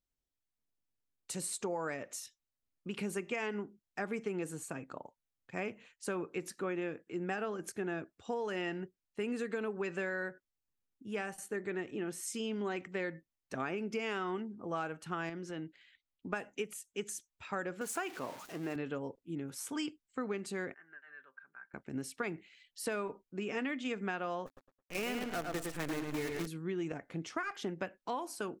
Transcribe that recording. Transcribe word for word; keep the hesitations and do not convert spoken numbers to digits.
to store it, because again, everything is a cycle. Okay. So it's going to, in metal, it's going to pull in, things are going to wither. Yes, they're going to, you know, seem like they're dying down a lot of times. And, but it's, it's part of the cycle. And then it'll, you know, sleep for winter and then it'll come back up in the spring. So the energy of metal and of this time of year is really that contraction, but also